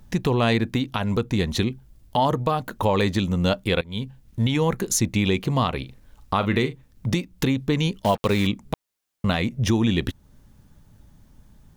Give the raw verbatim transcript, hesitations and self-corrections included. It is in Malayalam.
ആയിരത്തി തൊള്ളായിരത്തി അമ്പത്തിയഞ്ചിൽ ഓർബാക്ക് കോളേജിൽ നിന്ന് ഇറങ്ങി ന്യൂയോർക്ക് സിറ്റിയിലേക്ക് മാറി. അവിടെ ദി ത്രീപെനി ഓപ്പറയിൽ പകരക്കാരനായി ജോലി ലഭിച്ചു.